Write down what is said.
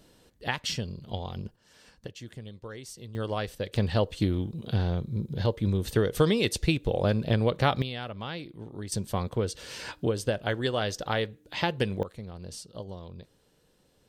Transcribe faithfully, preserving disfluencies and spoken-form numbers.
action on that you can embrace in your life that can help you um, help you move through it. For me, it's people, and and what got me out of my recent funk was was that I realized I had been working on this alone.